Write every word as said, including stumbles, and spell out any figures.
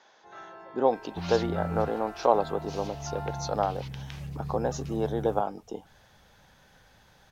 Gronchi, tuttavia, non rinunciò alla sua diplomazia personale, ma con esiti irrilevanti.